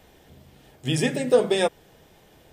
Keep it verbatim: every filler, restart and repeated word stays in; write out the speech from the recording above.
Visitem também a